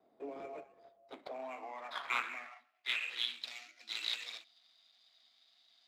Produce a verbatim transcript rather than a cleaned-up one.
Então agora a firma